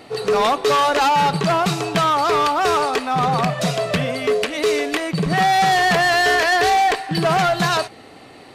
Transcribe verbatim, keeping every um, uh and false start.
নকরা কন্দন